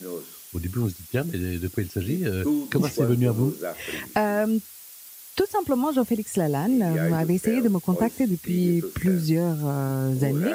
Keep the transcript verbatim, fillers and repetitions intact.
Au début, on se dit, tiens, mais de, de quoi il s'agit euh, Comment c'est venu à vous euh, Tout simplement, Jean-Félix Lalanne avait essayé de me contacter depuis plusieurs euh, années.